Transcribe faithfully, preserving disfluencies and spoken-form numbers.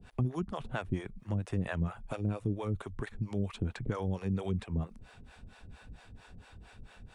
I would not have you, my dear Emma, allow the work of brick and mortar to go on in the winter months.